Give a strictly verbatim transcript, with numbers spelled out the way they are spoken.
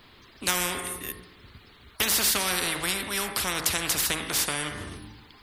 Now, in society, we, we all kind of tend to think the same.